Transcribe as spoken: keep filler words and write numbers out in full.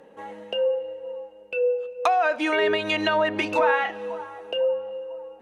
Oh, if you lame and you know it, be quiet.